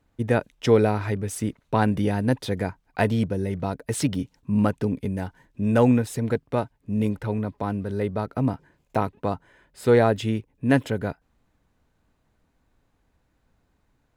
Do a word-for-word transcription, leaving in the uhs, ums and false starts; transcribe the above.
ꯗ ꯆꯣꯂꯥ ꯍꯥꯏꯕꯁꯤ ꯄꯥꯟꯗ꯭ꯌꯥ ꯅꯠꯇ꯭ꯔꯒ ꯑꯔꯤꯕ ꯂꯩꯕꯥꯛ ꯑꯁꯤꯒꯤ ꯃꯇꯨꯡ ꯏꯟꯅ ꯅꯧꯅ ꯁꯦꯝꯒꯠꯄ ꯅꯤꯡꯊꯧꯅ ꯄꯥꯟꯕ ꯂꯩꯕꯥꯛ ꯑꯃ ꯇꯥꯛꯄ ꯁꯣꯌꯥꯓꯤ ꯅꯠꯇ꯭ꯔꯒ